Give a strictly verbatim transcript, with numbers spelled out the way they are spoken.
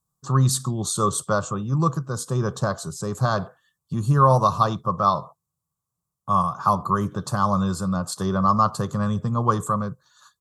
three schools so special. You look at the state of Texas, they've had, you hear all the hype about uh, how great the talent is in that state. And I'm not taking anything away from it.